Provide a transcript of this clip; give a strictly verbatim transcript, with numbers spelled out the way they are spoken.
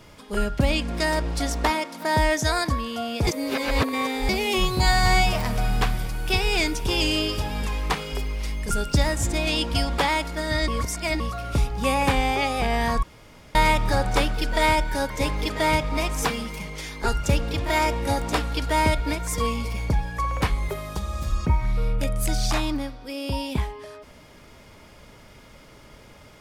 Where a breakup just backfires on me. I can't keep, cause I'll just take you back the new skin. Yeah, back, I'll take you back, I'll take you back next week. I'll take you back, I'll take you back next week. It's a shame that we